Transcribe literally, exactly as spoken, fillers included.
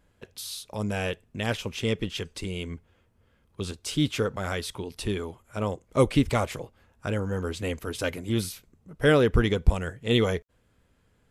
on that national championship team was a teacher at my high school too. I don't, oh, Keith Cottrell. I didn't remember his name for a second. He was apparently a pretty good punter. Anyway,